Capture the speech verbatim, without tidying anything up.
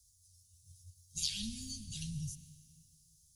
The annual Band